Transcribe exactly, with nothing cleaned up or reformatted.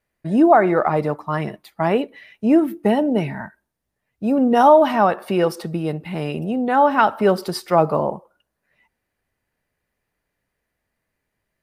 You are your ideal client, right? You've been there. You know how it feels to be in pain. You know how it feels to struggle.